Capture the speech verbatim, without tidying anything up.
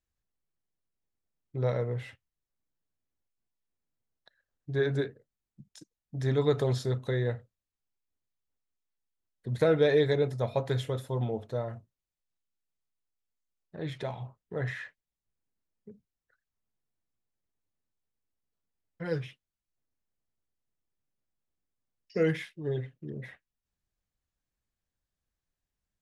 لا يا باشا. دي دي دي لغة تنسيقية. طب بتعمل بيها ايه غير انت تحط شوية فورم وبتاع؟ ماليش دعوة، ماشي. ماشي ماشي ماشي ماشي.